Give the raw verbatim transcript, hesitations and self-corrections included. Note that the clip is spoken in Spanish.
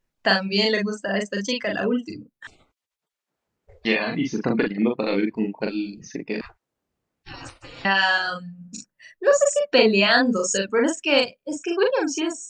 también le gusta a esta chica, la última. Ya, y se están peleando para ver con cuál se queda. Um, no sé si peleándose, pero es que, es que William sí es